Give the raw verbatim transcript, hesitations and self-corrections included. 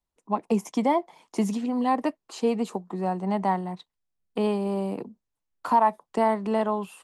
Bak eskiden çizgi filmlerde şey de çok güzeldi, ne derler? Eee, karakterler olsun